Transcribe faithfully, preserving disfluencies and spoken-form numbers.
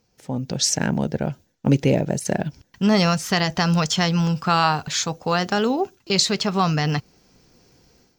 fontos számodra, amit élvezel? Nagyon szeretem, hogyha egy munka sokoldalú, és hogyha van benne